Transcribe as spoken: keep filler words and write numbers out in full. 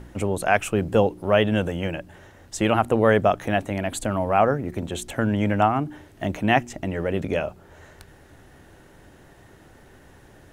module is actually built right into the unit. So you don't have to worry about connecting an external router. You can just turn the unit on and connect, and you're ready to go.